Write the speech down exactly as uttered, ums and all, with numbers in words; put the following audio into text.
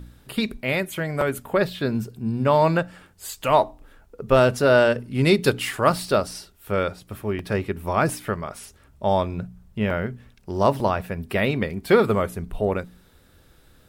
keep answering those questions non-stop. But uh, you need to trust us first before you take advice from us on, you know, love life and gaming, two of the most important